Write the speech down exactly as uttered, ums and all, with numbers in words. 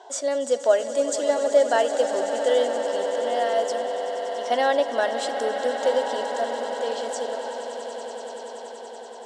ছিলাম যে পরের দিন ছিল আমাদের বাড়িতে ভোগ বিতরণ এবং কীর্তনের আয়োজন। এখানে অনেক মানুষই দূর দূর থেকে কীর্তন শুনতে এসেছিল।